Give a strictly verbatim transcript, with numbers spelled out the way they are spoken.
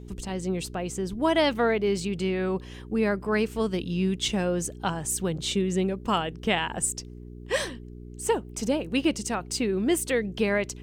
baptizing your spices, whatever it is you do, we are grateful that you chose us when choosing a podcast. So today we get to talk to Mister Garrett